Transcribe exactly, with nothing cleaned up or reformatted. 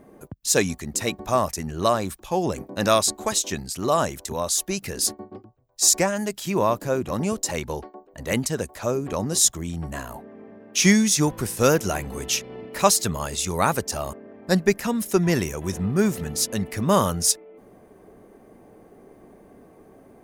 so you can take part in live polling and ask questions live to our speakers. Scan the Q R code on your table and enter the code on the screen now. Choose your preferred language, customize your avatar, and become familiar with movements and commands